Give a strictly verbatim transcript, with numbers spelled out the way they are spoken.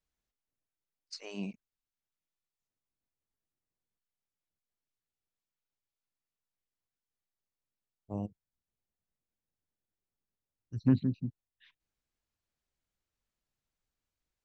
Sim, bom.